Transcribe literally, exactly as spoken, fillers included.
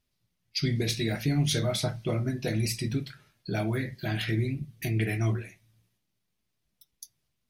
Su investigación se basa actualmente en el Institut Laue-Langevin en Grenoble.